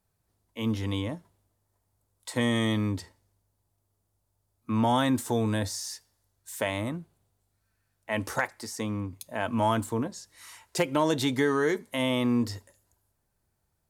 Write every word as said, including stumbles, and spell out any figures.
engineer turned mindfulness fan and practicing uh, mindfulness, technology guru and